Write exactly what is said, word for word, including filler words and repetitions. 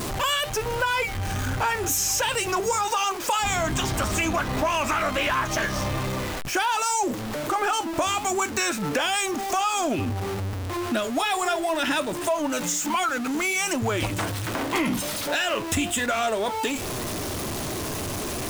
Ah, tonight, I'm setting the world on fire just to see what crawls out of the ashes. Shiloh, come help Papa with this dang phone. Now, why would I want to have a phone that's smarter than me anyway? Mm, that'll teach it auto-update.